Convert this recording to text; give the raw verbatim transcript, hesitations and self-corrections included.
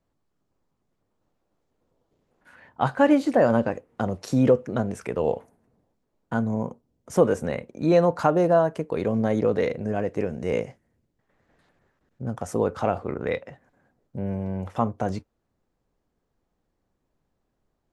明かり自体はなんか、あの、黄色なんですけど、あの、そうですね。家の壁が結構いろんな色で塗られてるんで、なんかすごいカラフルで、うーん、ファンタジ